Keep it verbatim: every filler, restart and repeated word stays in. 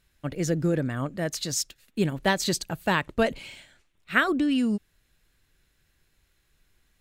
is a good amount. That's just, you know, that's just a fact. But how do you